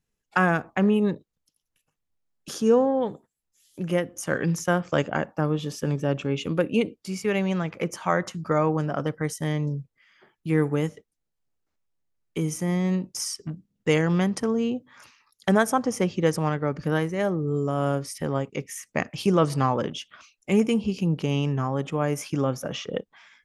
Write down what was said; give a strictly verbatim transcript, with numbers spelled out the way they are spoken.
Uh, I mean, he'll get certain stuff like I, that was just an exaggeration, but you do you see what I mean? Like it's hard to grow when the other person you're with isn't there mentally. And that's not to say he doesn't want to grow because Isaiah loves to like expand. He loves knowledge. Anything he can gain knowledge wise, he loves that shit.